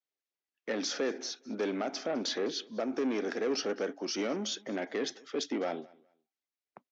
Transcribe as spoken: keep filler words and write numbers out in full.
Els fets del Maig francès van tenir greus repercussions en aquest festival.